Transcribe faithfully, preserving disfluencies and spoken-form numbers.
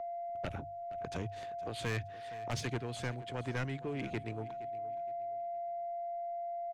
¿cachai? Entonces hace que todo sea mucho más dinámico y que ningún